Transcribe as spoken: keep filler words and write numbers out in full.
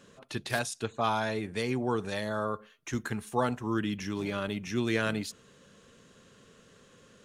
to testify. They were there to confront Rudy Giuliani. Giuliani's